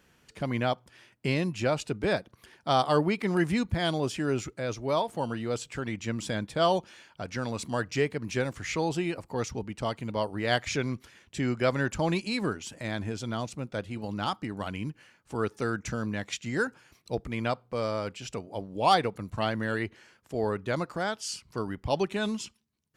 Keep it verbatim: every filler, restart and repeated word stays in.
coming up in just a bit. Uh, our Week in Review panel is here as, as well. Former U S Attorney Jim Santel, uh, journalist Mark Jacob, and Jennifer Schulze. Of course, we'll be talking about reaction to Governor Tony Evers and his announcement that he will not be running for a third term next year, opening up uh, just a, a wide open primary for Democrats, for Republicans,